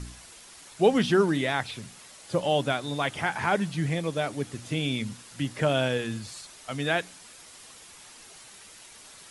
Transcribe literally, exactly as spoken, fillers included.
What was your reaction to all that? Like, how, how did you handle that with the team? Because, I mean, that